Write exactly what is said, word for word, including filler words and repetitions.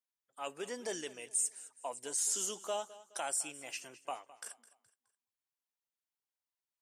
are within the limits of the Suzuka Kasi National Park.